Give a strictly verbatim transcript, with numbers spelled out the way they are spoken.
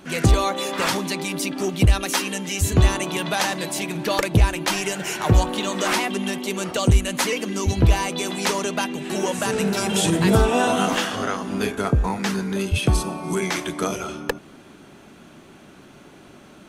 계절 내 혼자 김치국이나 마시는 짓은 아니길 바라며 지금 걸어가는 길은 I walking on the heaven 느낌은 떨리는 지금 누군가에게 위로를 받고 구원받는 기분 바람 내가 없는 이 시선 위를 걸어